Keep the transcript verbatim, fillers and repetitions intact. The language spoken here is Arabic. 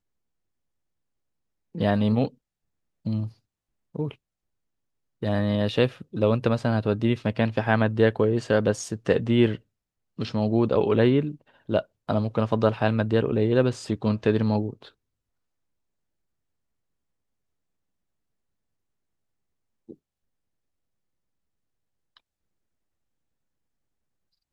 يعني مو مم. قول. يعني شايف لو انت مثلا هتوديني في مكان في حياة مادية كويسة بس التقدير مش موجود او قليل، لا انا ممكن افضل الحياة المادية القليلة بس يكون التقدير موجود.